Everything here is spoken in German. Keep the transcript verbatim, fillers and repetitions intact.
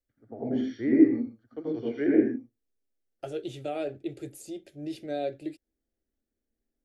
Warum Schweden? Du kommst aus Schweden. Also ich war im Prinzip nicht mehr glücklich.